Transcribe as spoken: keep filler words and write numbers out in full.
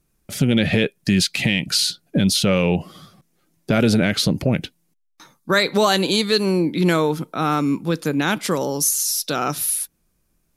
I'm going to hit these kinks. And so that is an excellent point. Right. Well, and even, you know, um, with the natural stuff,